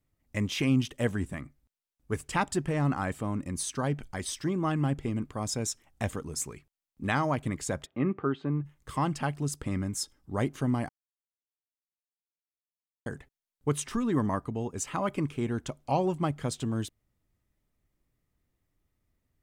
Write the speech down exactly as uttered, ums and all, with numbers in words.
and changed everything. With Tap to Pay on iPhone and Stripe, I streamlined my payment process effortlessly. Now I can accept in-person, contactless payments right from my iPhone. What's truly remarkable is how I can cater to all of my customers'